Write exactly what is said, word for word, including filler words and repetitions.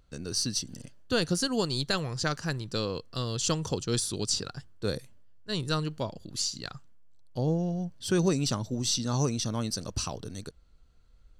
人的事情哎、欸。对，可是如果你一旦往下看，你的呃胸口就会缩起来。对，那你这样就不好呼吸啊。哦，所以会影响呼吸，然后会影响到你整个跑的那个。